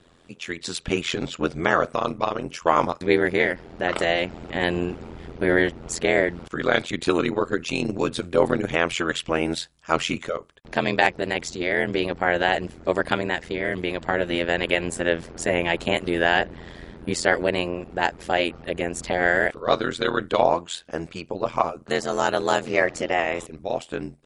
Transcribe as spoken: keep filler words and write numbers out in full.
He treats his patients with marathon bombing trauma. We were here that day, and we were scared. Freelance utility worker Jean Woods of Dover, New Hampshire explains how she coped. Coming back the next year and being a part of that and overcoming that fear and being a part of the event again instead of saying I can't do that, you start winning that fight against terror. For others, there were dogs and people to hug. There's a lot of love here today. In Boston,